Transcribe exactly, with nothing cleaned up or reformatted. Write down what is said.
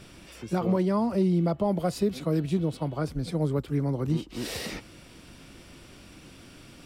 Larmoyant, et il m'a pas embrassé, parce qu'à l'habitude on s'embrasse, bien sûr, on se voit tous les vendredis. Mmh, mmh.